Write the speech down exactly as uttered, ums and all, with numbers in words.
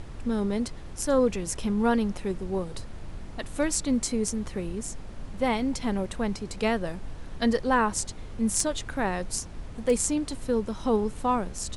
moment, soldiers came running through the wood, at first in twos and threes, then ten or twenty together, and at last in such crowds that they seemed to fill the whole forest.